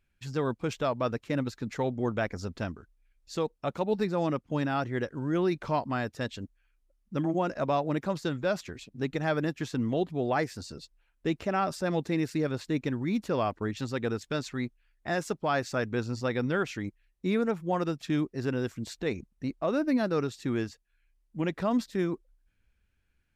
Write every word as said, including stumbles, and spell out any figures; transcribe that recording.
that were pushed out by the Cannabis Control Board back in September. So a couple of things I want to point out here that really caught my attention. Number one, about when it comes to investors, they can have an interest in multiple licenses. They cannot simultaneously have a stake in retail operations like a dispensary and a supply side business like a nursery, even if one of the two is in a different state. The other thing I noticed too is when it comes to